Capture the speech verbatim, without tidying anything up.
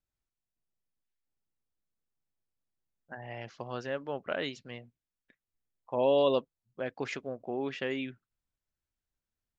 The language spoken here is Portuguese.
É, forrozinho é bom pra isso mesmo. Cola, é coxa com coxa aí.